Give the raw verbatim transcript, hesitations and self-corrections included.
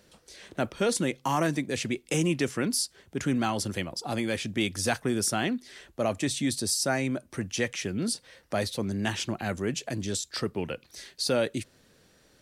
Now, personally, I don't think there should be any difference between males and females. I think they should be exactly the same, but I've just used the same projections based on the national average and just tripled it. So if